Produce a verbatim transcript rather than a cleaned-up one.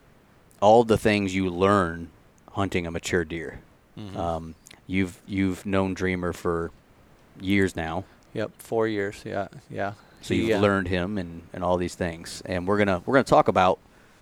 all the things you learn hunting a mature deer. Mm-hmm. Um, you've you've known Dreamer for years now. Yep, four years. Yeah, yeah. So you've yeah. learned him and, and all these things, and we're gonna we're gonna talk about